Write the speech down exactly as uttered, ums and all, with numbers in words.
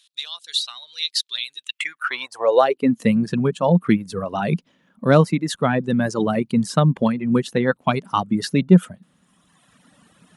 The author solemnly explained that the two creeds were alike in things in which all creeds are alike, or else he described them as alike in some point in which they are quite obviously different.